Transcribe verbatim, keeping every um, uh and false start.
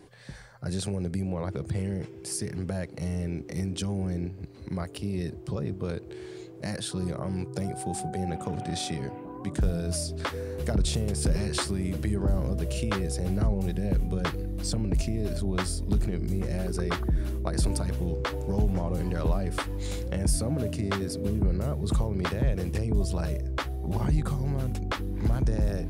I just want to be more like a parent, sitting back and enjoying my kid play. But actually, I'm thankful for being a coach this year, because I got a chance to actually be around other kids. And not only that, but some of the kids was looking at me as a like some type of role model in their life. And some of the kids, believe it or not, was calling me dad. And Daniel was like, why are you calling my, my dad